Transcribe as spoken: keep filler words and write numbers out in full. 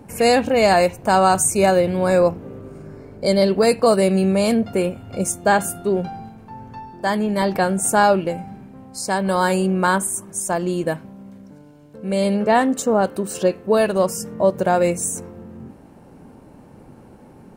férrea está vacía de nuevo. En el hueco de mi mente estás tú, tan inalcanzable, ya no hay más salida. Me engancho a tus recuerdos otra vez.